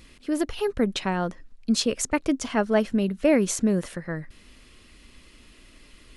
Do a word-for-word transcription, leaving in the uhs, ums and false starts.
He was a pampered child, and she expected to have life made very smooth for her.